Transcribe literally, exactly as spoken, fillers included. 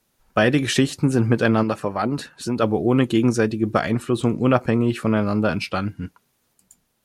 Beide Geschichten sind miteinander verwandt, sind aber ohne gegenseitige Beeinflussung unabhängig voneinander entstanden.